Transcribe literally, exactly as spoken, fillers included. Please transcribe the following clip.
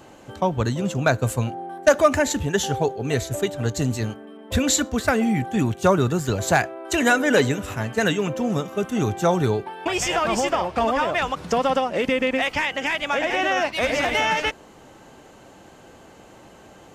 超我的英雄麦克风。在观看视频的时候，我们也是非常的震惊。平时不善于与队友交流的惹晒，竟然为了赢罕见的用中文和队友交流。我们一起走，一起走，搞后面，我们走走走，哎对对对，哎开能开一点吗？哎对对对，哎对对对。